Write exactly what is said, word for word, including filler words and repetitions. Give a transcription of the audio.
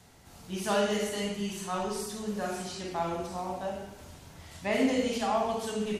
Wie soll es denn dies Haus tun, das ich gebaut habe? Wende dich aber zum Gebet